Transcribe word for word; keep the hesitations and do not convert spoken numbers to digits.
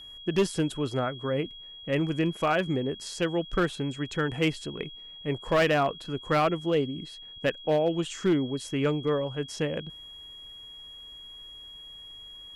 The distance was not great, and within five minutes several persons returned hastily, and cried out to the crowd of ladies that all was true which the young girl had said.